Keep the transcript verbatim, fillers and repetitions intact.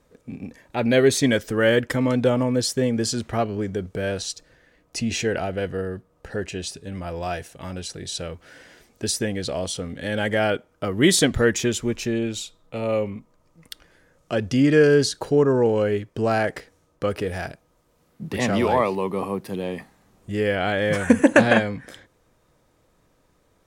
I've never seen a thread come undone on this thing. This is probably the best t-shirt I've ever purchased in my life, honestly. So this thing is awesome. And I got a recent purchase, which is um, Adidas corduroy black bucket hat. Damn, you like. Are a logo hoe today. Yeah, I am. I am.